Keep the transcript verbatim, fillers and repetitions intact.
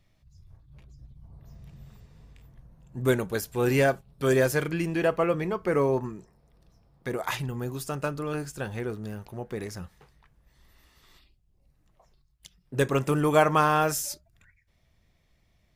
Bueno, pues podría, podría ser lindo ir a Palomino, pero, pero, ay, no me gustan tanto los extranjeros, me dan como pereza. De pronto un lugar más,